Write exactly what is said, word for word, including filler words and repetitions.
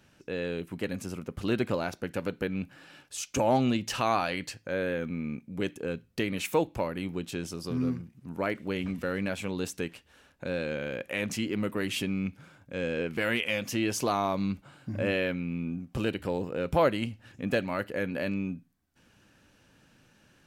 uh, if we get into sort of the political aspect of it, been strongly tied um, with a Danish Folk Party, which is a sort mm. of right-wing, very nationalistic, uh, anti-immigration, uh, very anti-Islam mm-hmm. um, political uh, party in Denmark, and and.